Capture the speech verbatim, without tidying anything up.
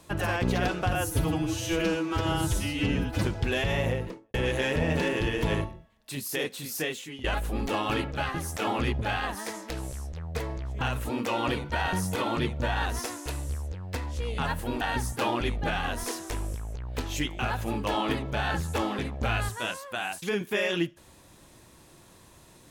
Ta cabasse, ton chemin, s'il te plaît. Tu sais, tu sais, je suis à fond dans les passes, dans les passes. À fond dans les passes, dans les passes. À fond dans les passes. Je suis à fond dans les passes, dans les passes, passes, passes. Je vais me faire les...